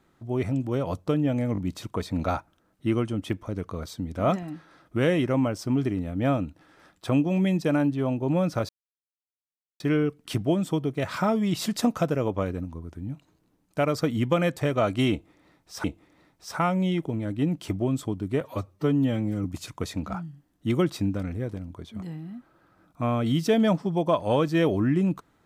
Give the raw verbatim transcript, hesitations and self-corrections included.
후보의 행보에 어떤 영향을 미칠 것인가 이걸 좀 짚어야 될 것 같습니다. 네. 왜 이런 말씀을 드리냐면 전국민 재난지원금은 사실 기본소득의 하위 실천카드라고 봐야 되는 거거든요. 따라서 이번에 퇴각이 상위 공약인 기본소득에 어떤 영향을 미칠 것인가 음. 이걸 진단을 해야 되는 거죠. 네. 어, 이재명 후보가 어제 올린